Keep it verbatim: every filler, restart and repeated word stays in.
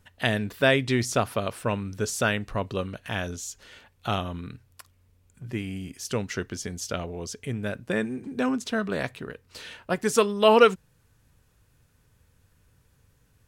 And they do suffer from the same problem as um, the stormtroopers in Star Wars, in that then no one's terribly accurate. Like, there's a lot of